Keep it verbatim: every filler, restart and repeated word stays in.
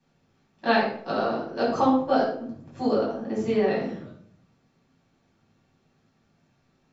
like uh the comfort food ah is it like